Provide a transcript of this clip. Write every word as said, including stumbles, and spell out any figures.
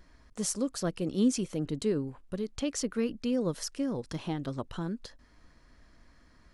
This looks like an easy thing to do, but it takes a great deal of skill to handle a punt.